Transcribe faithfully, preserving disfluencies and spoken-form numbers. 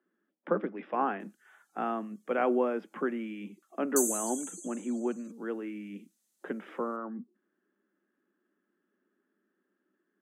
perfectly fine. Um, but I was pretty underwhelmed when he wouldn't really confirm